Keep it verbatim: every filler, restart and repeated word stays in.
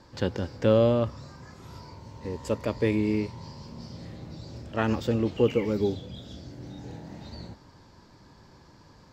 Jadada headshot kabeh iki ra ono sing luput kok kowe ku.